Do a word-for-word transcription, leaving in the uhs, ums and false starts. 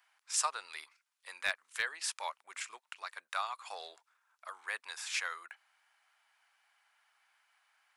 Suddenly, in that very spot which looked like a dark hole, a redness showed.